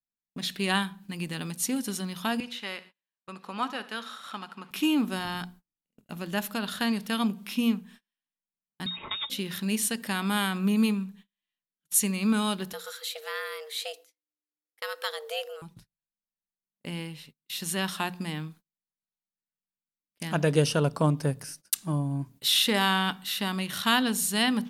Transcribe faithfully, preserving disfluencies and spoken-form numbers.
משפיעה נגיד על המציאות, אז אני יכולה להגיד שבמקומות היותר חמקמקים, וה... אבל דווקא לכן יותר עמוקים, אני חושבת שהיא הכניסה כמה מימים רציניים מאוד לתוך החשיבה האנושית, כמה פרדיגמות, שזה אחת מהם. כן. הדגש על הקונטקסט. או... שה... שהמיכל הזה